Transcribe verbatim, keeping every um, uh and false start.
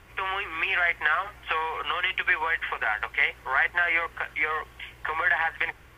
to me right now, so no need to be worried for that, okay? Right now your your computer has been